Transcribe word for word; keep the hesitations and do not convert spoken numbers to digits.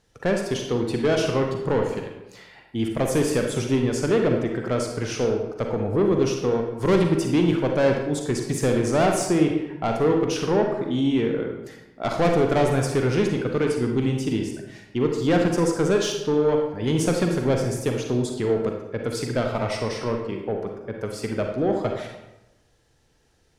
подкасте, что у тебя широкий профиль. И в процессе обсуждения с Олегом ты как раз пришел к такому выводу, что вроде бы тебе не хватает узкой специализации, а твой опыт широк и охватывает разные сферы жизни, которые тебе были интересны. И вот я хотел сказать, что я не совсем согласен с тем, что узкий опыт – это всегда хорошо, широкий опыт – это всегда плохо.